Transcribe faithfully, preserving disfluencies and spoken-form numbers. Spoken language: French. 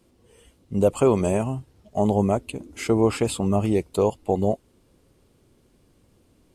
D'après Homère, Andromaque chevauchait son mari Hector pendant